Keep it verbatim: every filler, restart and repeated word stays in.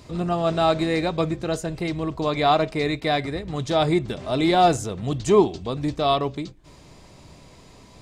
ಬಂಧನವನ್ನಾಗಿದೆ. ಈಗ ಬಂಧಿತರ ಸಂಖ್ಯೆ ಈ ಮೂಲಕವಾಗಿ ಆರಕ್ಕೆ ಏರಿಕೆ ಆಗಿದೆ. ಮುಜಾಹಿದ್ ಅಲಿಯಾಸ್ ಮುಜ್ಜು ಬಂಧಿತ ಆರೋಪಿ.